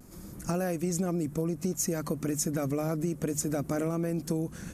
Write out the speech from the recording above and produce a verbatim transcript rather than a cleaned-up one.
ale aj významní politici ako predseda vlády, predseda parlamentu,